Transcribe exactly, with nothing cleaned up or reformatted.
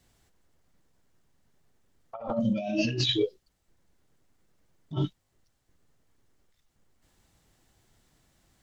بقى الأسود.